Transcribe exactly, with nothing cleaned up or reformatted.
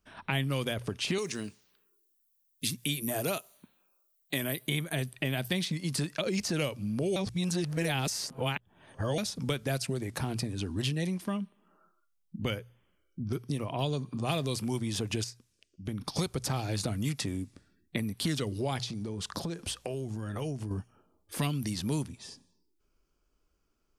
I know that for children, she's eating that up. And I and I think she eats it, eats it up more, but that's where the content is originating from. But the, you know, all of a lot of those movies are just been clipatized on YouTube, and the kids are watching those clips over and over from these movies.